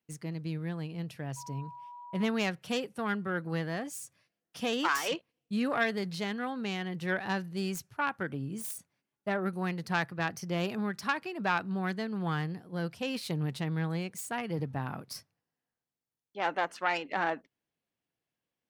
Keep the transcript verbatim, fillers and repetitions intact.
is going to be really interesting. And then we have Kate Thornburg with us. Kate, Hi. You are the general manager of these properties that we're going to talk about today. And we're talking about more than one location, which I'm really excited about. Yeah, that's right. Uh,